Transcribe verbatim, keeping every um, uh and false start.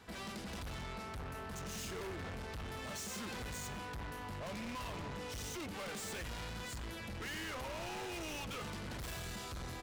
to show a Super Saiyan among Super Saiyans. Behold!